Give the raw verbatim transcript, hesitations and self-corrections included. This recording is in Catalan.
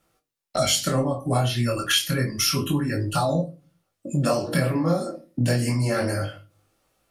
Es troba quasi a l'extrem sud-oriental del terme de Llimiana.